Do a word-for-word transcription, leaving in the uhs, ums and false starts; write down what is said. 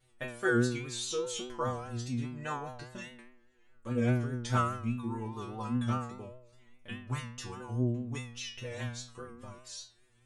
At first he was so surprised he didn't know what to think, but after a time he grew a little uncomfortable and went to an old witch to ask for advice.